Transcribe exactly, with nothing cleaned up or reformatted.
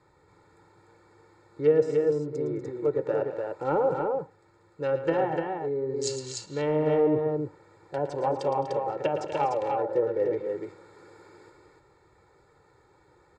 Yes, yes indeed. indeed. Look at that. Look at that. Huh? Now that, that is, man, that's what I'm talking about. That's power right there, baby.